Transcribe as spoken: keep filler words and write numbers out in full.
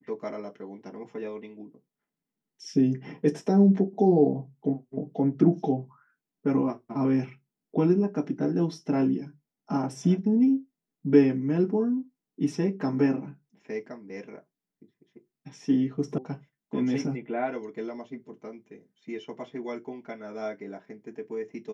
dos caras a la pregunta, no hemos fallado ninguno. Sí, esta está un poco como con truco, pero a, a ver, ¿cuál es la capital de Australia? A, Ajá. Sydney, B, Melbourne y C, Canberra. C, Canberra. Sí, sí, sí. Sí, justo acá, Con en esa. Sydney, claro, porque es la más importante. Sí, eso pasa igual con Canadá, que la gente te puede decir